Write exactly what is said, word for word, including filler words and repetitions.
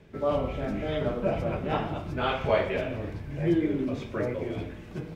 Bottle of champagne out of the front. Not quite yet. Thank you. A sprinkle.